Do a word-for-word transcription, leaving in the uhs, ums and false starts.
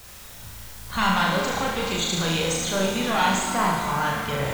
حملات خود به کشتی‌های اسرائیلی را از سر خواهد گرفت.